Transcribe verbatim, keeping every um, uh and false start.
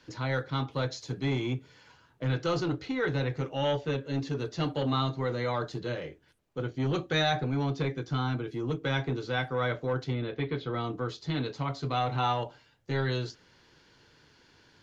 entire complex to be, and it doesn't appear that it could all fit into the Temple Mount where they are today. But if you look back, and we won't take the time, but if you look back into Zechariah fourteen, I think it's around verse ten, it talks about how there is